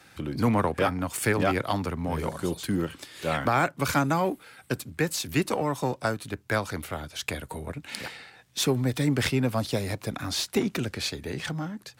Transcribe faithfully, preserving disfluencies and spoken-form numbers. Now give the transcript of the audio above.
Absoluut. Noem maar op. Ja. En nog veel ja. meer andere mooie orgels. Cultuur daar. Maar we gaan nou het Bets Witte orgel uit de Pelgrimvaderskerk horen. Ja. Zo meteen beginnen, want jij hebt een aanstekelijke cd gemaakt.